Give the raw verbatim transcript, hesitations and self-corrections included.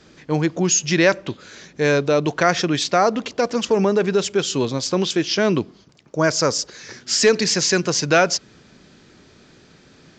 É um recurso direto é, da, do Caixa do Estado que está transformando a vida das pessoas. Nós estamos fechando com essas cento e sessenta cidades